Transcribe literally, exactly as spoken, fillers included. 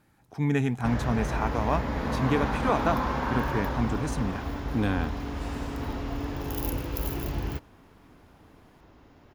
국민의힘 당 차원의 사과와 징계가 필요하다 이렇게 강조를 했습니다. 네.